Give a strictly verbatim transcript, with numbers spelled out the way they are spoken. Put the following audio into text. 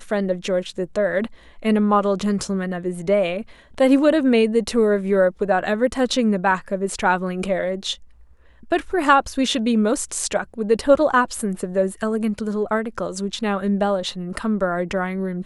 friend of George the Third, and a model gentleman of his day, that he would have made the tour of Europe without ever touching the back of his travelling carriage. But perhaps we should be most struck with the total absence of those elegant little articles which now embellish and encumber our drawing-room